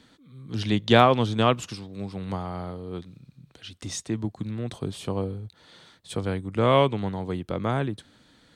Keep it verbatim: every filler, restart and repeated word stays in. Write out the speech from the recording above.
Je les garde en général parce que je, on, on m'a, euh, j'ai testé beaucoup de montres sur, euh, sur Very Good Lord, on m'en a envoyé pas mal et tout.